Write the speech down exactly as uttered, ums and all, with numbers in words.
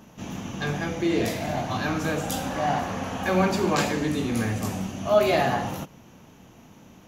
I'm happy. Yeah. Oh, I'm just. Yeah. I want to write everything in my song. Oh yeah.